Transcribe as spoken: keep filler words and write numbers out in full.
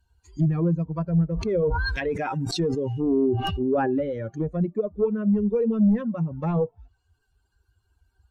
inaweza kupata matokeo katika mchezo huu wa leo. Tumefanikiwa kuona miongoni mwa miamba ambao